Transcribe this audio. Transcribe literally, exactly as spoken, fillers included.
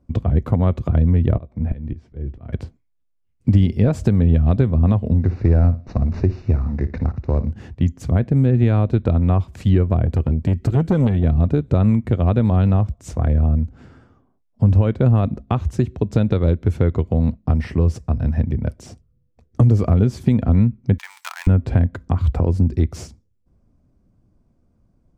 drei Komma drei Milliarden Handys weltweit. Die erste Milliarde war nach ungefähr zwanzig Jahren geknackt worden. Die zweite Milliarde dann nach vier weiteren. Die dritte Milliarde dann gerade mal nach zwei Jahren. Und heute hat achtzig Prozent der Weltbevölkerung Anschluss an ein Handynetz. Und das alles fing an mit dem Dynatec achttausend X.